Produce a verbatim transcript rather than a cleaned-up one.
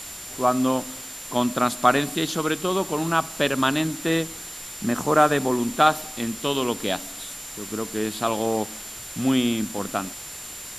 actuando con transparencia y, sobre todo, con una permanente mejora de voluntad en todo lo que haces. Yo creo que es algo muy importante.